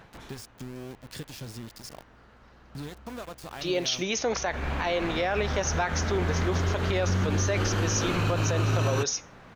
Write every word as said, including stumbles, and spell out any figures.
desto kritischer sehe ich das auch. So, jetzt kommen wir aber zu einem Die Entschließung sagt ein jährliches Wachstum des Luftverkehrs von sechs bis sieben Prozent voraus.